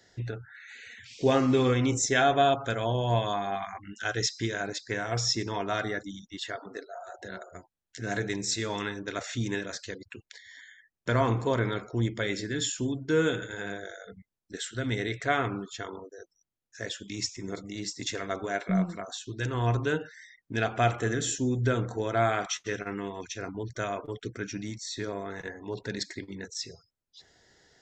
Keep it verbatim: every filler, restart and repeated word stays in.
Quando iniziava però a, a respi- a respirarsi, no, l'aria di, diciamo, della, della- della redenzione, della fine della schiavitù. Però ancora in alcuni paesi del sud, eh, del Sud America, diciamo, de- sai, sudisti, nordisti, c'era la guerra Mm. fra sud e nord. Nella parte del sud ancora c'erano- c'era molta- molto pregiudizio e molta discriminazione.